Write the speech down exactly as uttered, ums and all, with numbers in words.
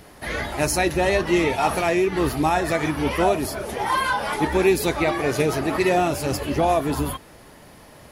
Essa ideia de atrairmos mais agricultores, e por isso aqui a presença de crianças, jovens,